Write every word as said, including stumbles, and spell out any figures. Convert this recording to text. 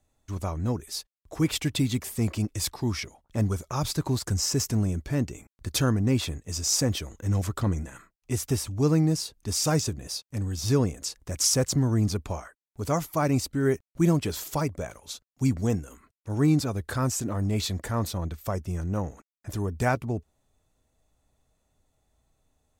without notice. Quick strategic thinking is crucial, and with obstacles consistently impending, determination is essential in overcoming them. It's this willingness, decisiveness, and resilience that sets Marines apart. With our fighting spirit, we don't just fight battles, we win them. Marines are the constant our nation counts on to fight the unknown, and through adaptable